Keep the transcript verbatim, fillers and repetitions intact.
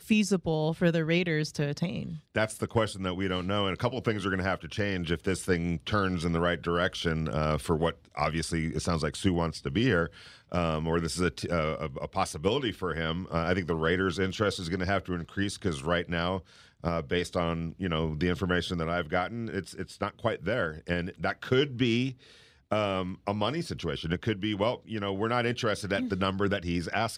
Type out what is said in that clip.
feasible for the Raiders to attain? That's the question that we don't know. And a couple of things are going to have to change if this thing turns in the right direction uh, for what obviously it sounds like Suh wants to be here, um, or this is a, t- a, a possibility for him. Uh, I think the Raiders' interest is going to have to increase because right now, uh, based on you know the information that I've gotten, it's it's not quite there. And that could be um, a money situation. It could be, well, you know, we're not interested at the number that he's asking.